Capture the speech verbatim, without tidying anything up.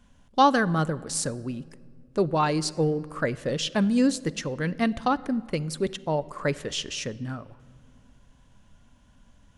While their mother was so weak, the wise old crayfish amused the children and taught them things which all crayfishes should know.